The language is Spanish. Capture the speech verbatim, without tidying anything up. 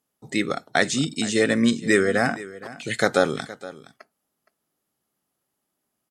cautiva allí y Jeremy deberá rescatarla.